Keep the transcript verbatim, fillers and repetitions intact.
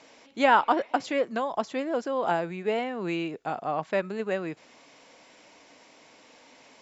Yeah, Au- Australia. No, Australia also. Uh, we went with uh, our family went with